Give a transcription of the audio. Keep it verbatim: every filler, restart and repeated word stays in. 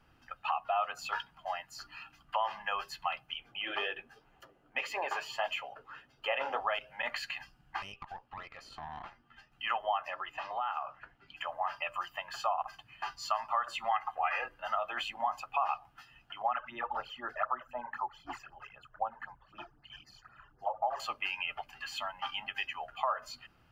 pop out at certain points. Thumb notes might be muted. Mixing is essential. Getting the right mix can make or break a song. You don't want everything loud. You don't want everything soft. Some parts you want quiet, and others you want to pop. You want to be able to hear everything cohesively as one complete piece, while also being able to discern the individual parts